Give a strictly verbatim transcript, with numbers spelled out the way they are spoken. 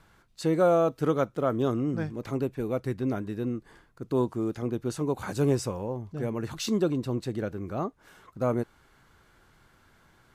제가 들어갔더라면 네. 뭐 당대표가 되든 안 되든 또 그 당대표 선거 과정에서 네. 그야말로 혁신적인 정책이라든가 그다음에